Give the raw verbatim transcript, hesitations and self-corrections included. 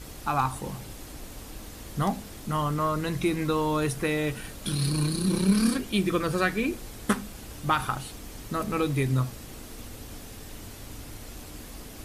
abajo. ¿No? No, no, no entiendo este... Y cuando estás aquí, bajas. No, no lo entiendo.